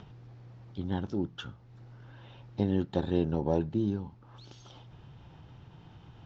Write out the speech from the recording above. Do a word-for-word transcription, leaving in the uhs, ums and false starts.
y Narducho en el terreno baldío